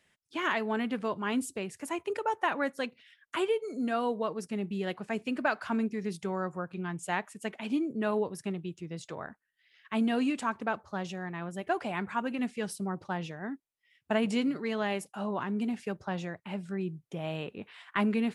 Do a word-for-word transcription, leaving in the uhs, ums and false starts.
yeah, I want to devote mind space. Cause I think about that where it's like, I didn't know what was going to be like, if I think about coming through this door of working on sex, it's like, I didn't know what was going to be through this door. I know you talked about pleasure and I was like, okay, I'm probably going to feel some more pleasure, but I didn't realize, oh, I'm going to feel pleasure every day. I'm going to